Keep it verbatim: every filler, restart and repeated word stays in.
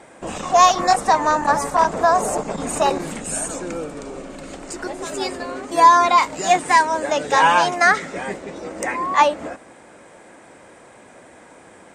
Y ahí nos tomamos fotos y selfies. Y ahora ya estamos de camino. Ahí.